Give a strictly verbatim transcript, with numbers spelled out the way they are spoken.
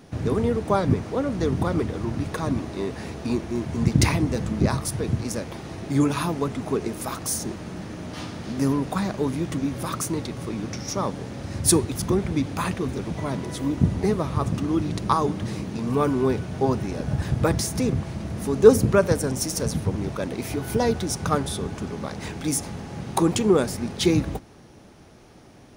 The only requirement, one of the requirements that will be coming in, in, in, in the time that we expect is that you will have what you call a vaccine. They will require of you to be vaccinated for you to travel. So it's going to be part of the requirements. We never have to load it out in one way or the other. But still, for those brothers and sisters from Uganda, if your flight is cancelled to Dubai, please continuously check